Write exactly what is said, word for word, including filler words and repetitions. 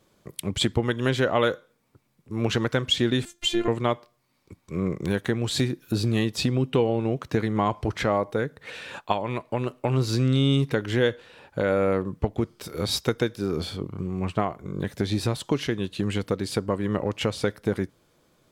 připomeňme, že ale můžeme ten příliv přirovnat jakému si znějícímu tónu, který má počátek a on, on, on zní, takže pokud jste teď možná někteří zaskočeni tím, že tady se bavíme o čase, který